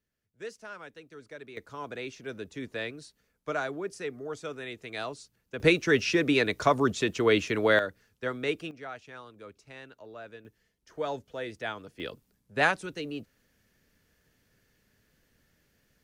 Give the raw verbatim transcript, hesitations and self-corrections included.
This time, I think there's got to be a combination of the two things, but I would say more so than anything else, the Patriots should be in a coverage situation where they're making Josh Allen go ten, eleven, twelve plays down the field. That's what they need.